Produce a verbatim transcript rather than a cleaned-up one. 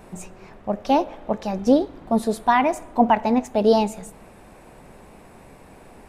¿Por qué? Porque allí, con sus pares, comparten experiencias.